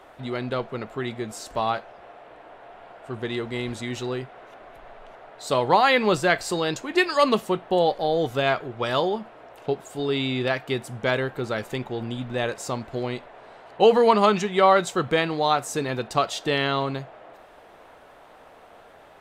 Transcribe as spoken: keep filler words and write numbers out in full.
you end up in a pretty good spot for video games usually. So Ryan was excellent. We didn't run the football all that well. Hopefully that gets better because I think we'll need that at some point. Over one hundred yards for Ben Watson and a touchdown.